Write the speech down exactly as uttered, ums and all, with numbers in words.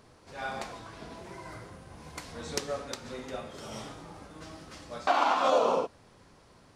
Kaya, may sobrang nag-play up sa